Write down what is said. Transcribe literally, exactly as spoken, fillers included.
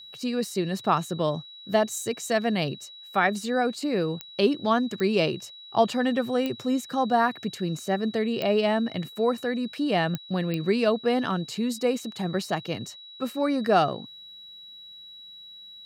to you as soon as possible. That's six seven eight, five zero two, eight one three eight. Alternatively, please call back between seven thirty a.m. and four thirty p.m. when we reopen on Tuesday, September second. Before you go,